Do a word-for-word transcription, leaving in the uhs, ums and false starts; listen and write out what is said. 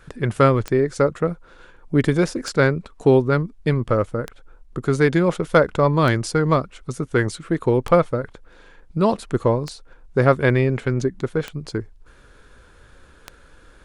infirmity, et cetera, we to this extent call them imperfect, because they do not affect our mind so much as the things which we call perfect, not because they have any intrinsic deficiency.